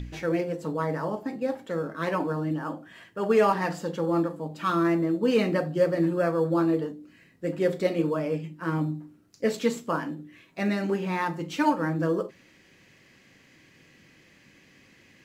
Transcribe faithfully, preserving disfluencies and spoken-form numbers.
Sure, maybe it's a white elephant gift, or I don't really know. But we all have such a wonderful time, and we end up giving whoever wanted it, the gift anyway. Um, it's just fun. And then we have the children, the